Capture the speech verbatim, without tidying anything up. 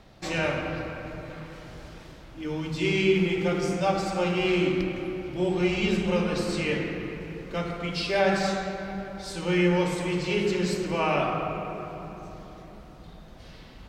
Иудеями, как знак своей богоизбранности, как печать своего свидетельства.